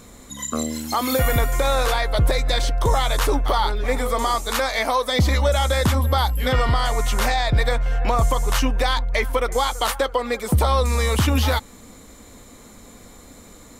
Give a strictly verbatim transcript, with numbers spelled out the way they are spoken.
I'm living a thug life, I take that Shakur out of Tupac. Niggas amount to nothing, hoes ain't shit without that juice box. Never mind what you had, nigga, motherfuck what you got. Ayy, for the guap, I step on niggas' toes and leave them shoe shot.